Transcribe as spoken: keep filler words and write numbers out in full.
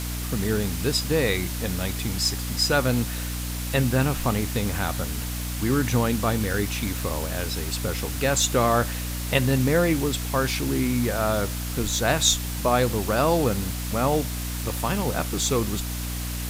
premiering this day in nineteen sixty-seven, and then a funny thing happened. We were joined by Mary Chieffo as a special guest star, and then Mary was partially uh, possessed by Laurel, and, well, the final episode was